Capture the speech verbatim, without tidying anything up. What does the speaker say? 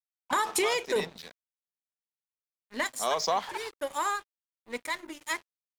اه تيتو. تيتو لا اه صح تيتو اه اللي كان بيقتل